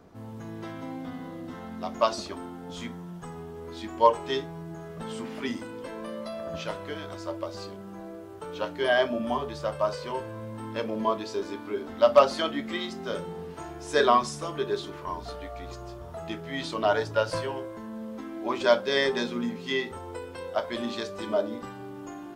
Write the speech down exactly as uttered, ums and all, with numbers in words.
La passion, supporter, souffrir. Chacun a sa passion. Chacun a un moment de sa passion, un moment de ses épreuves. La passion du Christ, c'est l'ensemble des souffrances du Christ. Depuis son arrestation au jardin des Oliviers appelé Gethsémani,